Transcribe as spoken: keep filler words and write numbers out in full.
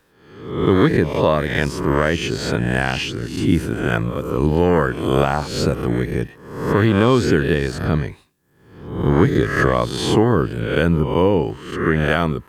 The wicked plot against the righteous and gnash their teeth at them, but the Lord laughs at the wicked, for he knows their day is coming. The wicked draw the sword and bend the bow, to bring down the